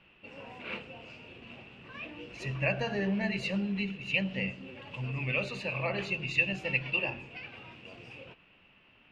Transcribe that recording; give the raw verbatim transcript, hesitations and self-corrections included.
Se trata de una edición deficiente, con numerosos errores y omisiones de lectura.